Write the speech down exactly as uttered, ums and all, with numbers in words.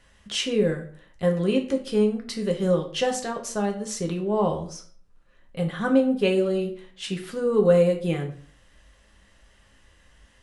cheer, and lead the king to the hill just outside the city walls. And humming gaily, she flew away again.